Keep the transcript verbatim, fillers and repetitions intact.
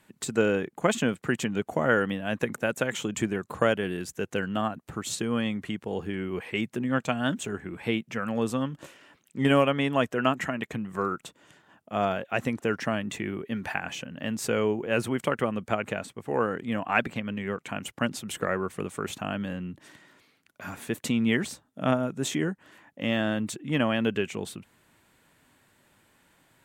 To the question of preaching to the choir, I mean, I think that's actually to their credit, is that they're not pursuing people who hate the New York Times or who hate journalism. You know what I mean? Like, they're not trying to convert. Uh, I think they're trying to impassion. And so, as we've talked about on the podcast before, you know, I became a New York Times print subscriber for the first time in uh, fifteen years uh, this year, and, you know, and a digital subscriber.